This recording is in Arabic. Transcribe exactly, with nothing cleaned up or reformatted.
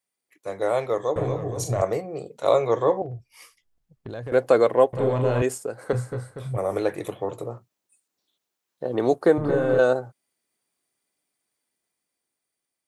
تعالى نجربه، اسمع مني، تعالى نجربه. في الاخر انت جربته وانا لسه. ما انا اعمل لك ايه في الحوار ده بقى؟ يعني ممكن آه،